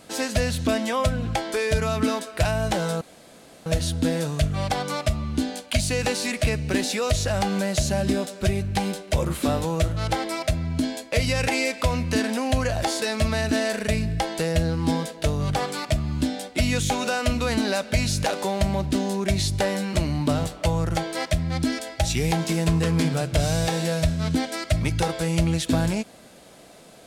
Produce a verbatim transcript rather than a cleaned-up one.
Es de español, pero hablo cada vez peor. Quise decir que preciosa, me salió pretty, por favor. Ella ríe con ternura, se me derrite el motor. Y yo sudando en la pista como turista en un vapor. Si entiende mi batalla, mi torpe inglés hispánico.